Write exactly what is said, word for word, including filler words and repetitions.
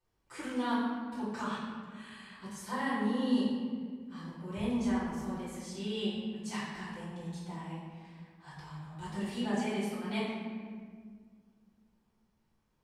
クルナとか、あとさらにあのゴレンジャーもそうですし、ジャッカー電撃隊、あとあのバトルフィーバー J ですとかね、